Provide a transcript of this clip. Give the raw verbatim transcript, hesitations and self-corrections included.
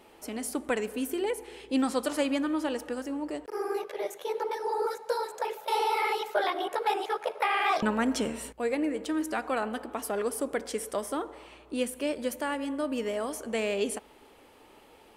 súper difíciles y nosotros ahí viéndonos al espejo así como que ay, pero es que no me gusto, estoy fea y fulanito me dijo qué tal. No manches. Oigan, y de hecho me estoy acordando que pasó algo súper chistoso y es que yo estaba viendo videos de Isabel